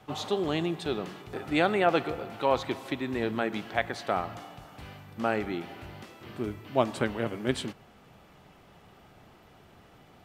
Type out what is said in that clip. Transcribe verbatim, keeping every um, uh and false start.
I'm still leaning to them. The only other guys could fit in there maybe Pakistan, maybe. The one team we haven't mentioned.